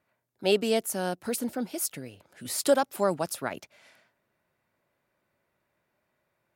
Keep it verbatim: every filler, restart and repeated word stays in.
Maybe it's a person from history who stood up for what's right.